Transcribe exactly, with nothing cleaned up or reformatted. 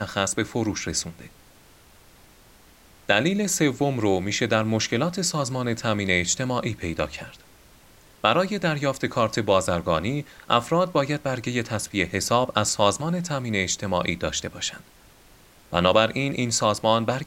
مشخص به فروش رسونده. دلیل سوم رو میشه در مشکلات سازمان تامین اجتماعی پیدا کرد. برای دریافت کارت بازرگانی، افراد باید برگه تسویه حساب از سازمان تامین اجتماعی داشته باشند. بنابراین این سازمان برگه